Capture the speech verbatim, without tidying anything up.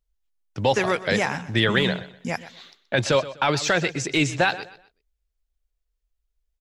The bullfight, the, right? Yeah. The arena. Mm-hmm. Yeah. And so I was trying to think, is, is that,